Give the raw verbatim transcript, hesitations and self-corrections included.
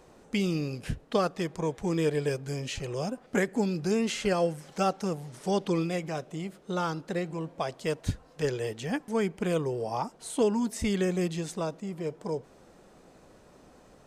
resping toate propunerile dânșilor, precum dânșii au dat votul negativ la întregul pachet de lege. Voi prelua soluțiile legislative propuse